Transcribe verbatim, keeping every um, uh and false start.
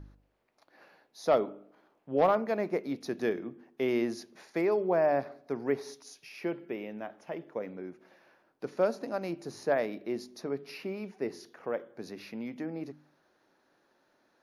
So what I'm going to get you to do is feel where the wrists should be in that takeaway move. The first thing I need to say is to achieve this correct position, you do need to